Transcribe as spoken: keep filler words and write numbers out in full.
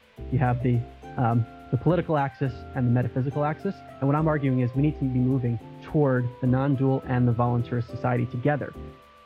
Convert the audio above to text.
You have the um, the political axis and the metaphysical axis. And what I'm arguing is we need to be moving toward the non-dual and the voluntarist society together.